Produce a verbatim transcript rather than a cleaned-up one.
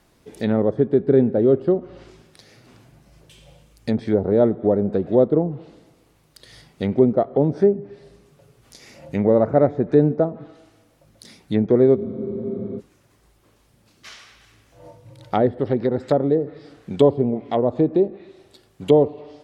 En Albacete treinta y ocho, en Ciudad Real cuarenta y cuatro, en Cuenca once, en Guadalajara setenta y en Toledo. A estos hay que restarle dos en Albacete, dos